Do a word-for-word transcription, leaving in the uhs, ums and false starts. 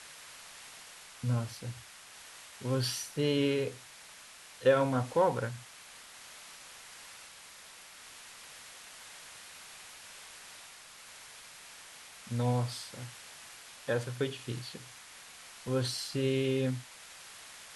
Nossa. Você é uma cobra? Nossa, essa foi difícil. Você